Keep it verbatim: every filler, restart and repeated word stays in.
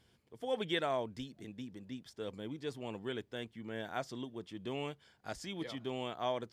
Before we get all deep and deep and deep stuff, man, we just want to really thank you, man. I salute what you're doing. I see what yeah. you're doing all the